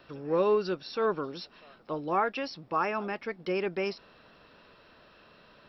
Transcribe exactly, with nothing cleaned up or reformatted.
rows of servers, the largest biometric database